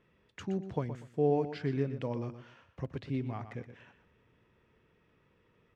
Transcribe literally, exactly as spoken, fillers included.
two point four trillion dollars property market.